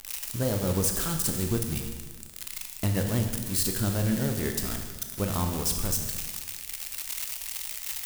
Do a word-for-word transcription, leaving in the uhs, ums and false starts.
Layla was constantly with me, and at length used to come at an earlier time when Alma was present.